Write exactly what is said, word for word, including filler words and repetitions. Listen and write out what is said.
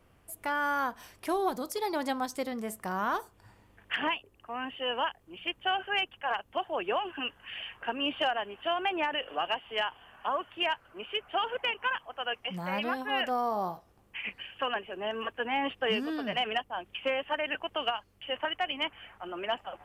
ですか。今日はどちらにお邪魔してるんですか？はい、今週は西調布駅から徒歩よんぷん、上石原に丁目にある和菓子屋青木屋西調布店からお届けしています。なるほど。そうなんですよ。年末年始ということでね、うん、皆さん帰省されることが帰省されたりね、あの皆さん